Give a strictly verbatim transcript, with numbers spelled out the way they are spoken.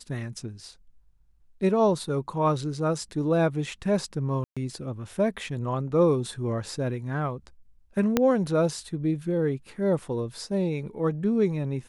circumstances. It also causes us to lavish testimonies of affection on those who are setting out, and warns us to be very careful of saying or doing anything